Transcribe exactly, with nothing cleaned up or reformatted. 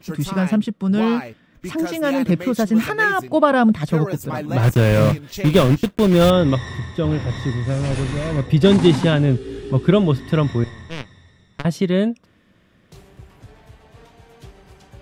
두 시간 삼십 분을 상징하는 대표 사진 하나 꼽아라 하면 다 저거 꼽더라고요. 맞아요. 이게 언뜻 보면 막 국정을 같이 구상하고 막 비전 제시하는 뭐 그런 모습처럼 보여요. 사실은